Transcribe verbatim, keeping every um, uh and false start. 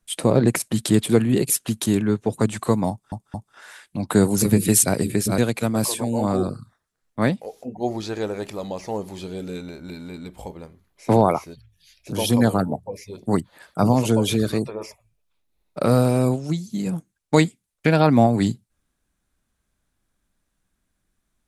Tu dois l'expliquer, tu dois lui expliquer le pourquoi du comment. Donc, euh, vous avez fait ça et fait ça. Des Donc, en réclamations, euh, gros, oui, en en gros, vous gérez les réclamations et vous gérez les, les, les- les problèmes. C'est, voilà, c'est, c'est ton travail. généralement. Enfin, c'est- Oui. ça, Avant, ça je paraît très gérais. intéressant. Euh, oui, oui, généralement, oui.